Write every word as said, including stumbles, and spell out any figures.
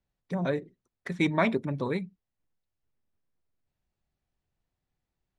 Trời ơi, cái phim mấy chục năm tuổi.